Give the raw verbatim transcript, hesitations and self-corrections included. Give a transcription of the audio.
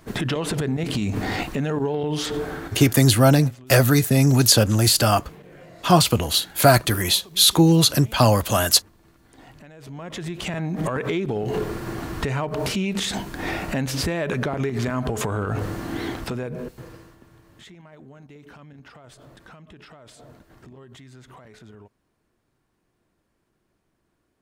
to Joseph and Nikki in their roles. Keep things running, everything would suddenly stop. Hospitals, factories, schools, and power plants. And as much as you can are able to help teach and set a godly example for her, so that she might one day come and trust, come to trust the Lord Jesus Christ as her Lord.